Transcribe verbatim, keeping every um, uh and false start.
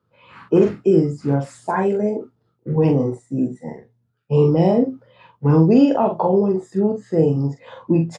It is your silent winning season. Amen. When we are going through things, we